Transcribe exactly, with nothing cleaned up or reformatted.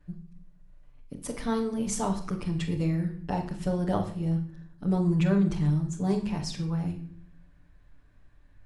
It's a kindly, softly country there, back of Philadelphia, among the German towns, Lancaster way.